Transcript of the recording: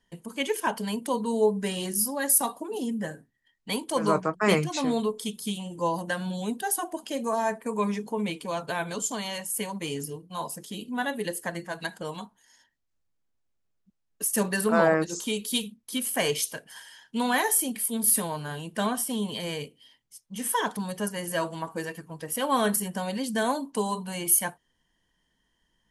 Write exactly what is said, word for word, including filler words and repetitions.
Porque, de fato, nem todo obeso é só comida. Nem todo, nem todo Exatamente. mundo que, que engorda muito é só porque go- ah, que eu gosto de comer, que eu, ah, meu sonho é ser obeso. Nossa, que maravilha ficar deitado na cama, ser obeso É, mórbido, que, que, que festa. Não é assim que funciona. Então, assim, é, de fato, muitas vezes é alguma coisa que aconteceu antes, então eles dão todo esse